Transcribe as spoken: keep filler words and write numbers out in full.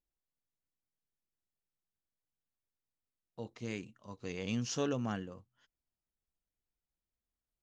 Ok, ok, hay un solo malo.